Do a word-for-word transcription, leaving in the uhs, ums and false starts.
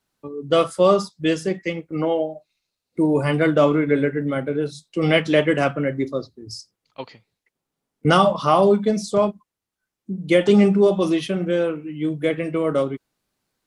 the first basic thing to know to handle dowry related matter is to not let it happen at the first place. Okay. Now, how you can stop getting into a position where you get into a dowry?